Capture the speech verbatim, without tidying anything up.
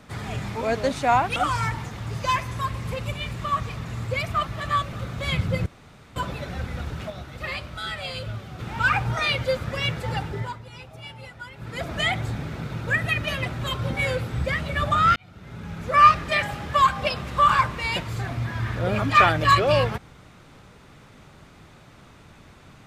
We're at the shop? We are! This guy's fucking ticket in his pocket! This fucking come out with the fish! They fucking take money! Our friend just went to the fucking A T M to get money for this bitch! We're gonna be on the fucking news! Yeah, you know why? Drop this fucking car, bitch! I'm trying to go.